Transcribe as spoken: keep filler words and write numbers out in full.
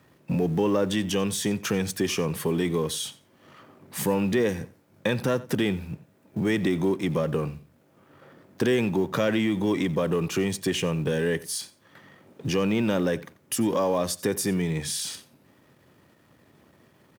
Mobolaji Johnson train station for Lagos. From there, enter train wey dey go Ibadan. Train go carry you go Ibadan train station direct. Journey na like two hours thirty minutes.